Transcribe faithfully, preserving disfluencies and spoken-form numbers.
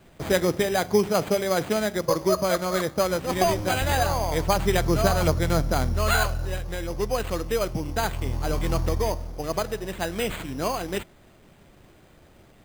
O sea que usted le acusa a Sole Bayona que por culpa de no haber estado la señorita... No, para nada. Es fácil acusar no. a los que no están. No, no, lo culpo del sorteo al puntaje, a lo que nos tocó. Porque aparte tenés al Messi, ¿no? Al Messi.